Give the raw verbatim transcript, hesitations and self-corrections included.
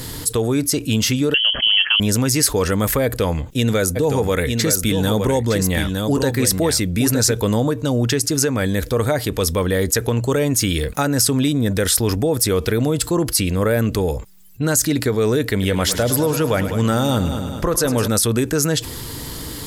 використовуються інші юридичні зі схожим ефектом – інвестдоговори чи спільне оброблення. У такий спосіб бізнес економить на участі в земельних торгах і позбавляється конкуренції, а несумлінні держслужбовці отримують корупційну ренту. Наскільки великим є масштаб зловживань у НААН? Про це можна судити з нещодавнього